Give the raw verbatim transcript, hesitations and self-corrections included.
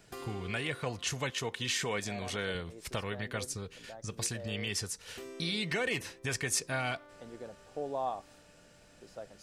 Наехал чувачок, еще один, уже второй, мне кажется, за последний месяц, и говорит, дескать,